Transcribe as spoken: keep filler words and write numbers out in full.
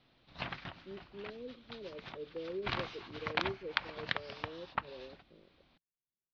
ایسلند هم از ادعای ضد ایرانی کشور دانمارک حمایت کرد.